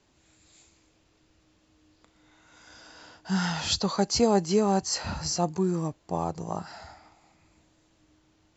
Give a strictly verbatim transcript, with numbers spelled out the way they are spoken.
что хотела делать забыла падла